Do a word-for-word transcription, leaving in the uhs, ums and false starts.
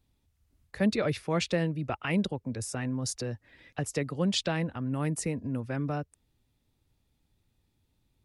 Könnt ihr euch vorstellen, wie beeindruckend es sein musste, als der Grundstein am neunzehnten November